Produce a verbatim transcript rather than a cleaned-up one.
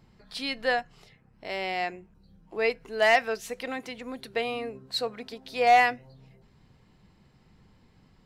Tida, é, weight level, isso aqui eu não entendi muito bem sobre o que que é.